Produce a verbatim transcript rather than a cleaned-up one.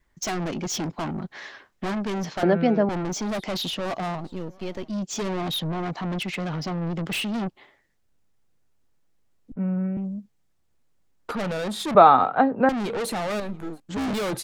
这样的一个情况嘛。然后变反而变成我们现在开始说哦有别的意见啊什么的，他们就觉得好像有点不适应。嗯，可能是吧。哎，那你我想问，比如说你有